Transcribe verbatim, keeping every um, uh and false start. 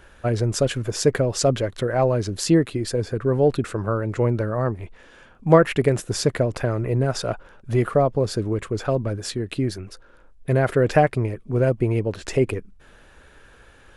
and such of the Sicel subjects or allies of Syracuse as had revolted from her and joined their army, marched against the Sicel town Inessa, the acropolis of which was held by the Syracusans, and after attacking it, without being able to take it,